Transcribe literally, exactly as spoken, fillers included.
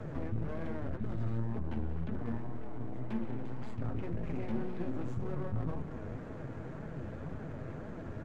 In there, stuck in the hand is a sliver of